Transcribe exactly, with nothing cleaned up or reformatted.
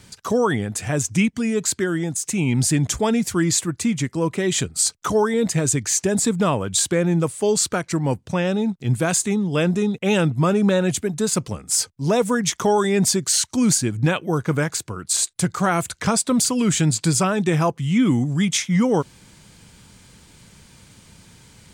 Corient has deeply experienced teams in twenty-three strategic locations. Corient has extensive knowledge spanning the full spectrum of planning, investing, lending, and money management disciplines. Leverage Corient's exclusive network of experts to craft custom solutions designed to help you reach your